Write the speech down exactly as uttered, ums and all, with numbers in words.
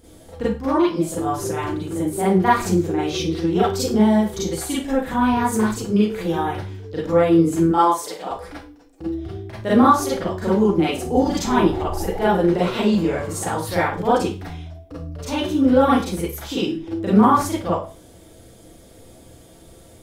the brightness of our surroundings and send that information through the optic nerve to the suprachiasmatic nuclei, the brain's master clock. The master clock coordinates all the tiny clocks that govern the behaviour of the cells throughout the body. Taking light as its cue, the master clock